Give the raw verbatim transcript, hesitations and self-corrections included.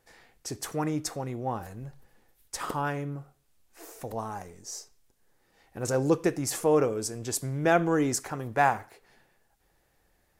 to twenty twenty-one, time flies. And as I looked at these photos and just memories coming back,